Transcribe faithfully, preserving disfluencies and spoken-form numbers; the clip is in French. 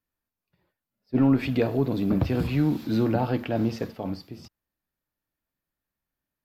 Selon Le Figaro, dans une interview, Zola réclamait cette forme spéciale.